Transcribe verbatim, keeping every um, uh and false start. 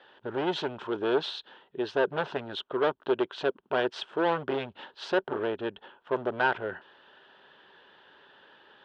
The reason for this is that nothing is corrupted except by its form being separated from the matter.